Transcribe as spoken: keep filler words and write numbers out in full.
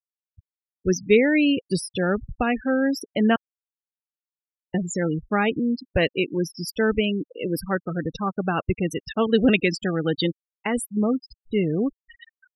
was very disturbed by hers, and not necessarily frightened, but it was disturbing. It was hard for her to talk about because it totally went against her religion, as most do.